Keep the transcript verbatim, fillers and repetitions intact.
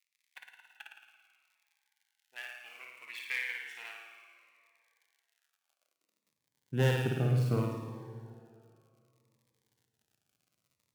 اوروبا مش فاكر بصراحه. لعب في الدوري السعودي.